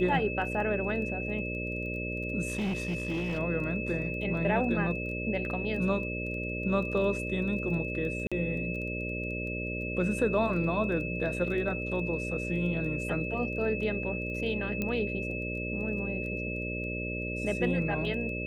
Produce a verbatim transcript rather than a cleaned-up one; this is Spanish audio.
y pasar vergüenza, sí. Sí, sí, sí, obviamente. El Imagínate, trauma no, del comienzo. No, no todos tienen como que ese, pues ese don, ¿no? De, de hacer reír a todos así al instante. A todos todo el tiempo. Sí, no, es muy difícil, muy, muy difícil. Depende sí, ¿no? también